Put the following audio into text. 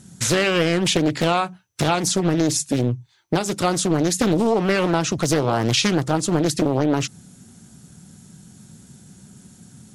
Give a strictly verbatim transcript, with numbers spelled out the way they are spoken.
זרם שנקרא טרנס-הומניסטים. מה זה טרנס-הומניסטים? הוא אומר משהו כזה, האנשים הטרנס-הומניסטים אומרים משהו